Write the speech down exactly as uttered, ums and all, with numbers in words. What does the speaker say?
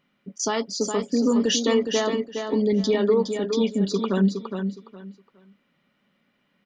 Zeit zur Verfügung gestellt werden, um den Dialog vertiefen zu können.